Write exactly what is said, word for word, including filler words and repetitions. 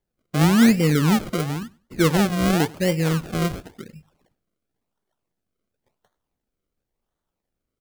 Munie dans le Missouri, qui rejoint le Cleveland Clinic.